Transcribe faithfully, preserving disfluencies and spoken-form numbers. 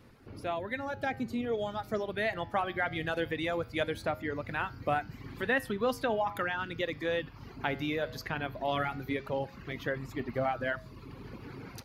So we're gonna let that continue to warm up for a little bit, and we'll probably grab you another video with the other stuff you're looking at. But for this, we will still walk around and get a good idea of just kind of all around the vehicle, make sure everything's good to go out there.